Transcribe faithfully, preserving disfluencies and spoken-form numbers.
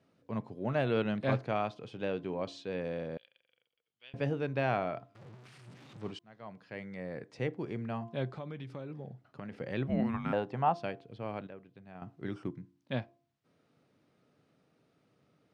under corona lavede du en ja. podcast, og så lavede du også, øh, hvad, hvad hed den der, hvor du snakker omkring øh, tabuemner? Ja, comedy for alvor. Comedy for alvor, mm. du lavede, det er meget sejt, og så har du lavet den her Ølklubben. Ja.